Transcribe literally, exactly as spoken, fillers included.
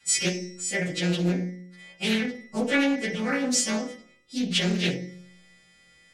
Skip, said the gentleman, and, opening the door himself, he jumped in.